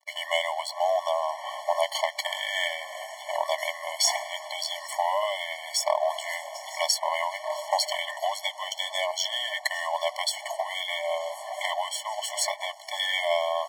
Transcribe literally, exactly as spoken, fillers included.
Puis malheureusement, on a, on a craqué et, et on a même saigné une deuxième fois et ça a rendu la soirée horrible. Je pense qu'il y a une grosse débauche d'énergie et qu'on n'a pas su trouver les, les ressources ou s'adapter à,